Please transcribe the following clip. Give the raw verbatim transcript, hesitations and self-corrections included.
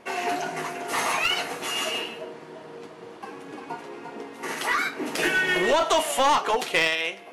What the fuck? Okay.